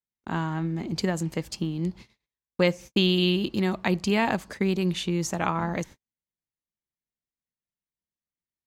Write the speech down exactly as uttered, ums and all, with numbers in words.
um, in two thousand fifteen with the, you know, idea of creating shoes that are